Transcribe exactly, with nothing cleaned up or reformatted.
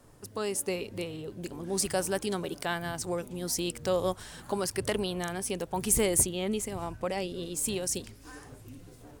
Pues de, de, digamos, músicas latinoamericanas, world music, todo, cómo es que terminan haciendo punk y se deciden y se van por ahí sí o sí.